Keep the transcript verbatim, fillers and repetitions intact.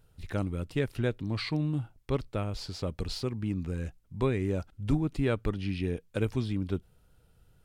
që kanë atje flet më shumë për ta se sa për Serbinë dhe B E A duhet t'ia përgjigje refuzimit të